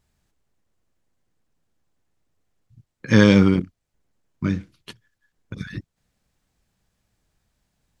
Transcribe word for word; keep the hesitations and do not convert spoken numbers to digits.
Euh, ouais.